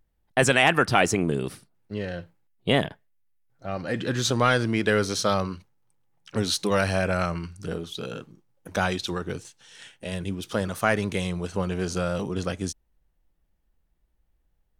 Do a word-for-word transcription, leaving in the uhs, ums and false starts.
as an advertising move. Yeah. Yeah. Um, it, it just reminds me, there was this, um, there was a store I had, um, there was a, a guy I used to work with, and he was playing a fighting game with one of his, uh, what is like his